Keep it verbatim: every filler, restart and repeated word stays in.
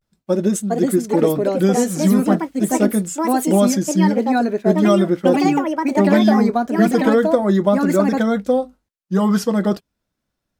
But it isn't the quiz cooldown. It is zero point six seconds more C C when you are level twelve. But when you read the character or you want to learn the character or you want to learn the character, you always want to go to